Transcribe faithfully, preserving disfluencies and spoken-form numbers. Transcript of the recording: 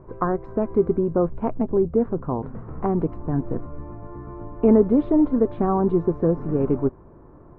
are expected to be both technically difficult and expensive. In addition to the challenges associated with